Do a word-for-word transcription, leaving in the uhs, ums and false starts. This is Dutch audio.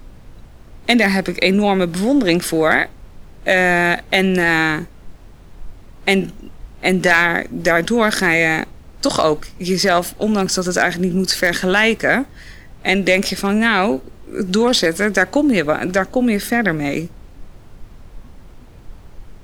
En daar heb ik enorme bewondering voor. Uh, en, uh, en, en daar, daardoor ga je toch ook jezelf, ondanks dat het eigenlijk niet moet vergelijken. En denk je van, nou, doorzetten, daar kom je, daar kom je verder mee.